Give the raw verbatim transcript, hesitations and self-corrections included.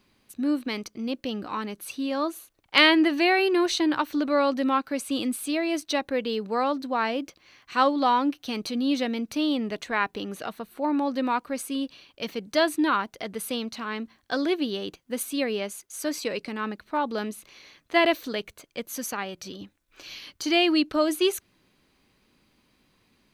movement nipping on its heels, and the very notion of liberal democracy in serious jeopardy worldwide. How long can Tunisia maintain the trappings of a formal democracy if it does not, at the same time, alleviate the serious socio-economic problems that afflict its society? Today we pose these